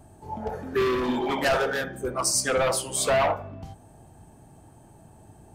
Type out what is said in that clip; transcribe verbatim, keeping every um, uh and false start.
nomeadamente a Nossa Senhora da Assunção,